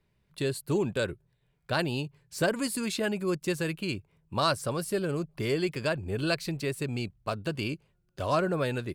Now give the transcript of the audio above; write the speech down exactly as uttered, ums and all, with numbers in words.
చేస్తూ ఉంటారు, కానీ సర్వీస్ విషయానికి వచ్చేసరికి మా సమస్యలను తేలికగా నిర్లక్ష్యం చేసే మీ పద్ధతి దారుణమైనది.